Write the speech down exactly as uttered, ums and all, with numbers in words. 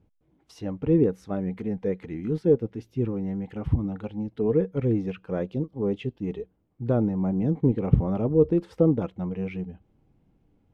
Всем привет, с вами GreenTech Reviews, и это тестирование микрофона гарнитуры Razer Kraken ви четыре. В данный момент микрофон работает в стандартном режиме.